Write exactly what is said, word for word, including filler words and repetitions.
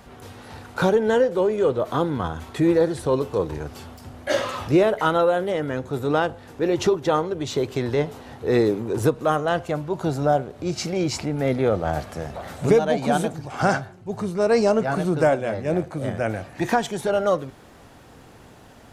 Karınları doyuyordu ama tüyleri soluk oluyordu. Diğer analarını emen kuzular böyle çok canlı bir şekilde e, zıplarlarken bu kuzular içli içli emeliyorlardı. Bunlara Ve bu, kuzu, yanık, heh, bu kuzulara yanık, yanık kuzu, kuzu derler. derler. Yanık kuzu evet. derler. Birkaç gün sonra ne oldu?